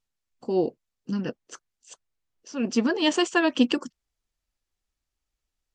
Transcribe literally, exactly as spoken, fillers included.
こう、なんだ、つつその自分の優しさが結局